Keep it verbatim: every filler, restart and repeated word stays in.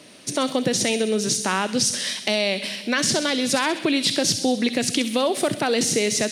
estão acontecendo nos estados, é, nacionalizar políticas públicas que vão fortalecer esse